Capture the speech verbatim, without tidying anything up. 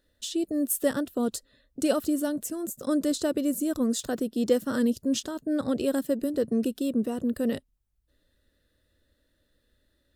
Verschiedenste Antwort, die auf die Sanktions- und Destabilisierungsstrategie der Vereinigten Staaten und ihrer Verbündeten gegeben werden könne.